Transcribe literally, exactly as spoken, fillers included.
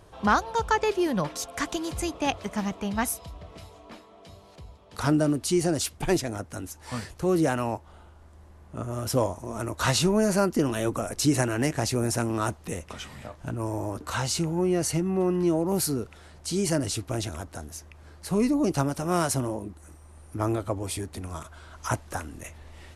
漫画家デビューのきっかけについて伺っています。神田の小さな出版社があったんです、はい、当時あのあそうあの貸本屋さんっていうのがよく小さなね貸本屋さんがあって、貸本屋あの貸本屋専門に卸す小さな出版社があったんです。そういうところにたまたまその漫画家募集っていうのがあったんで、